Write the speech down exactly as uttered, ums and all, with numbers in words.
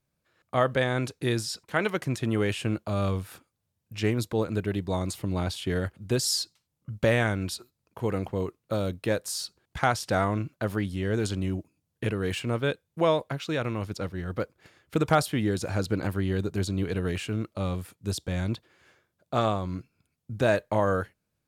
Our band is kind of a continuation of James Bullitt and the Dirty Blondes from last year. This band, quote unquote, uh, gets passed down every year. There's a new iteration of it. Well, actually, I don't know if it's every year, but for the past few years, it has been every year that there's a new iteration of this band um, that are